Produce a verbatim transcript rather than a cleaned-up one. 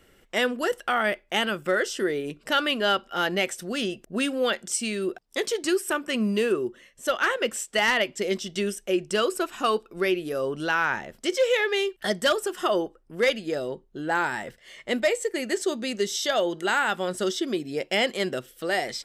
And with our anniversary coming up uh, next week, we want to introduce something new. So I'm ecstatic to introduce A Dose of Hope Radio Live. Did you hear me? A Dose of Hope Radio Live. And basically, this will be the show live on social media and in the flesh.